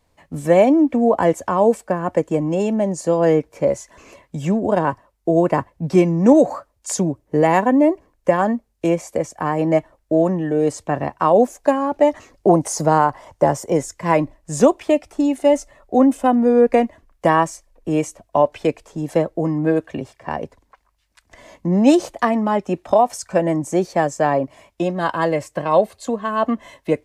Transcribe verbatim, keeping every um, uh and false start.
Wenn du als Aufgabe dir nehmen solltest, Jura oder genug zu lernen, dann ist es eine unlösbare Aufgabe, und zwar, das ist kein subjektives Unvermögen, das ist objektive Unmöglichkeit. Nicht einmal die Profs können sicher sein, immer alles drauf zu haben. Wir